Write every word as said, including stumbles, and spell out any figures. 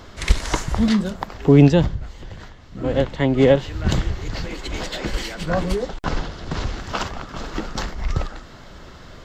पुगिन्छ पुगिन्छ यार थ्याङ्क यू यार